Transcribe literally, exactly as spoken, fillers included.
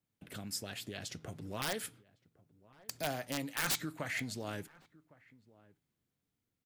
com slash the Astropub Live uh, and ask your questions live.